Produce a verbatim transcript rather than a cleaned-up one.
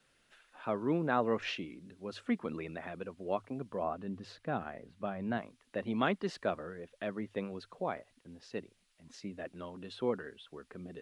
Harun al-Rashid was frequently in the habit of walking abroad in disguise by night, that he might discover if everything was quiet in the city, and see that no disorders were committed.